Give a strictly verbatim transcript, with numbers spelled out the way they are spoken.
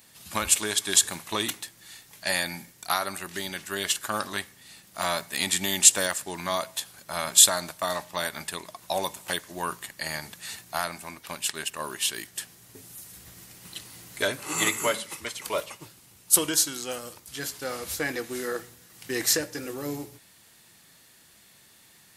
Punch list is complete and items are being addressed currently. Uh, the engineering staff will not uh, sign the final plat until all of the paperwork and items on the punch list are received. Okay. Any questions for Mister Fletcher? So this is uh, just uh, saying that we are be accepting the road?